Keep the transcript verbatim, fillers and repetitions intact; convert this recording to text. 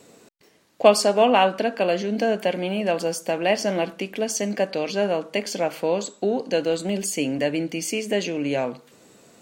qualsevol altre que la Junta determini dels establerts en l'article cent catorze del text refós u de dos mil cinc, de vint-i-sis de juliol.